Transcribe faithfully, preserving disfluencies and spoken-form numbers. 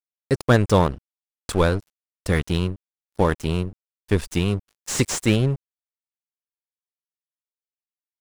It went on. twelve, thirteen, fourteen, fifteen, sixteen.